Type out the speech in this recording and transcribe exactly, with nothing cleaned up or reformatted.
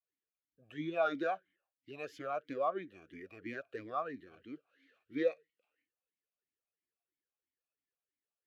dünyada yine seyahat devam ediyordu, edebiyat devam ediyordu ve